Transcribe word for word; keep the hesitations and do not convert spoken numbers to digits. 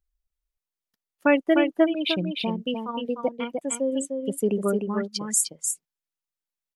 Further information can be found in the accessory The Silver Marches.